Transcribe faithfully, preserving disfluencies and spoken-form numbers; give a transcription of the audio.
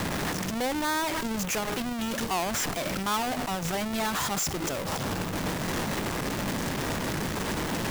Lella is dropping me off at Mount Alvernia Hospital.